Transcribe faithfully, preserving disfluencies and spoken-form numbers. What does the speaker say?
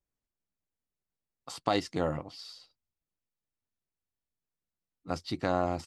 Spice Girls. Las chicas